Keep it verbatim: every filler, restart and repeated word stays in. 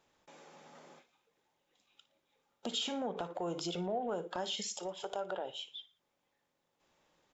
Почему такое дерьмовое качество фотографий?